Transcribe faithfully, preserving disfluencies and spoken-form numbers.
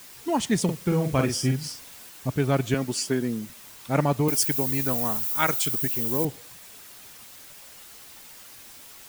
Não acho que eles são tão parecidos, apesar de ambos serem armadores que dominam a arte do pick and roll.